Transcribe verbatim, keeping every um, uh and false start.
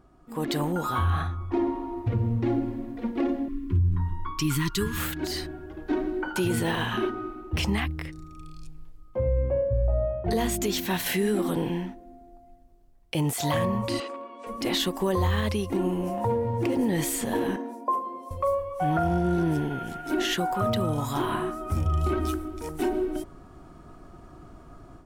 Godora. Dieser Duft, dieser Knack. Lass dich verführen ins Land der schokoladigen Genüsse. Mmh, Schokodora.